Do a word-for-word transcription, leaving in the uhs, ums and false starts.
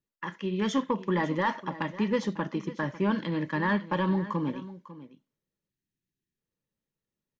Adquirió su popularidad a partir de su participación en el canal Paramount Comedy.